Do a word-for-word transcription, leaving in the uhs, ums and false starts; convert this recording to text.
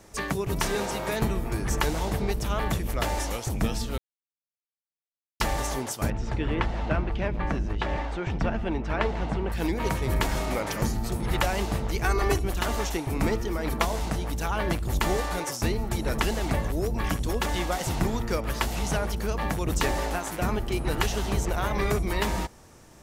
Sie produzieren sie, wenn du willst. Einen Haufen Methan-Tyfleins. Was ist denn das für Hast du ein zweites Gerät? Dann bekämpfen sie sich. Zwischen zwei von den Teilen kannst du eine Kanüle klinken. Und dann schaust du zu, wie die deinen die anderen mit Methan verstinken. Mit dem eingebauten digitalen Mikroskop kannst du sehen, wie da drin der Mikrobenkrieg tobt. Die weiße Blutkörperchen fiese Antikörper produzieren, lassen damit gegnerische Riesenarmöwen in